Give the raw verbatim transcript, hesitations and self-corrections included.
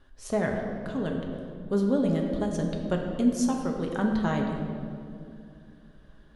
Sarah, colored, was willing and pleasant, but insufferably untidy.